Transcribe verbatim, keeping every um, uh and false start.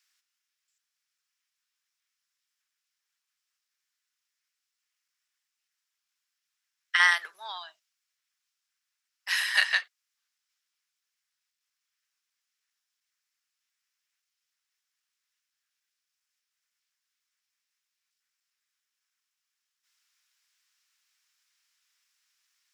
À, đúng rồi.